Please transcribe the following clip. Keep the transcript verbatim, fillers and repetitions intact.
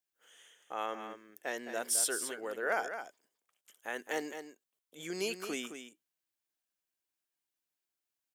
Um, and, and that's, that's certainly, certainly where they're, where they're at. at. And, and, and uniquely, uniquely